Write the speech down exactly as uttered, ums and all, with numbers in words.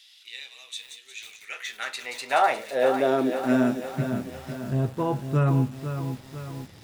Yeah, well, I was in the original production, nineteen eighty-nine, and um, uh, uh, uh, Bob. Um, um, um,